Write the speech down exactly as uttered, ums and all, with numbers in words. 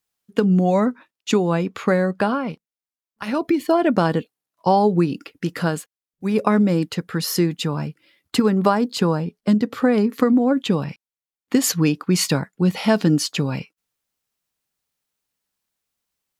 the More Joy Prayer Guide. I hope you thought about it all week, because we are made to pursue joy, to invite joy, and to pray for more joy. This week we start with Heaven's Joy.